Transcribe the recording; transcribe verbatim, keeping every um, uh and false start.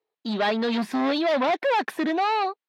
祝いの装いはワクワクするのう。